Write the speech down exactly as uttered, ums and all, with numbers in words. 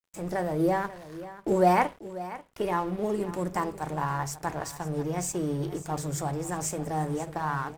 centre de dia obert, que era molt important per les, per les famílies i, i pels usuaris del centre de dia que,